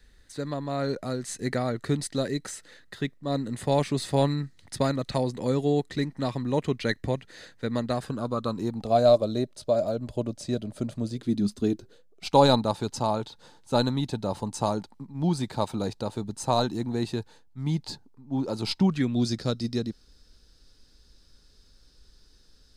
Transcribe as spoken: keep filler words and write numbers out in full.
Wenn man mal als, egal, Künstler X, kriegt man einen Vorschuss von zweihunderttausend Euro, klingt nach einem Lotto-Jackpot. Wenn man davon aber dann eben drei Jahre lebt, zwei Alben produziert und fünf Musikvideos dreht, Steuern dafür zahlt, seine Miete davon zahlt, Musiker vielleicht dafür bezahlt, irgendwelche Miet, also Studiomusiker, die dir die